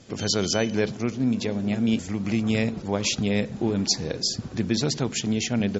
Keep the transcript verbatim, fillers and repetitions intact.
Profesor Zeidler różnymi działaniami w Lublinie właśnie U M C S. Gdyby został przeniesiony do